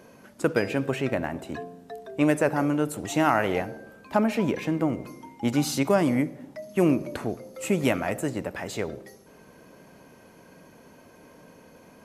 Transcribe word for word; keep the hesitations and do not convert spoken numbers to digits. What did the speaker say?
这本身不是一个难题，因为在他们的祖先而言，他们是野生动物，已经习惯于用土去掩埋自己的排泄物。